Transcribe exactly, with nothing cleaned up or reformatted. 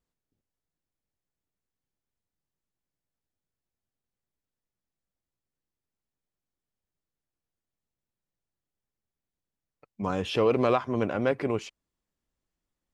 ما هي الشاورما لحمه من اماكن،